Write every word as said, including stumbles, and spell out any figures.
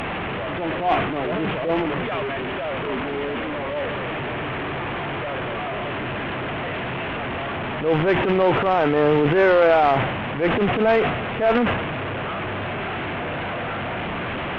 Don't talk, no, just show me the out, man. You got it. No victim, no crime, man. Was there a uh, victim tonight, Kevin?